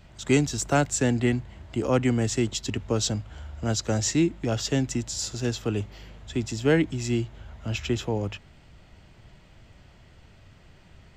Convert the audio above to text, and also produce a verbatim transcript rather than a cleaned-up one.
It's going to start sending the audio message to the person, and as you can see, we have sent it successfully. So it is very easy and straightforward.